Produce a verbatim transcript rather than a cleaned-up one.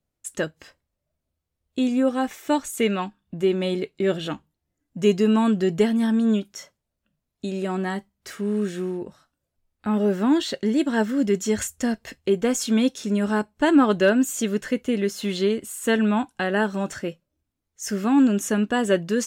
Stop. Il y aura forcément des mails urgents, des demandes de dernière minute. Il y en a toujours. En revanche, libre à vous de dire stop et d'assumer qu'il n'y aura pas mort d'homme si vous traitez le sujet seulement à la rentrée. Souvent, nous ne sommes pas à deux